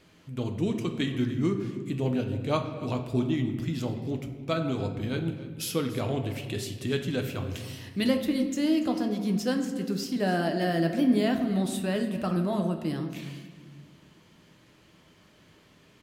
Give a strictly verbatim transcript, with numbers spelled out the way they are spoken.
Dans d'autres pays de l'U E, et dans bien des cas, aura prôné une prise en compte pan-européenne, seul garant d'efficacité, a-t-il affirmé. Mais l'actualité, Quentin Dickinson, c'était aussi la, la, la plénière mensuelle du Parlement européen.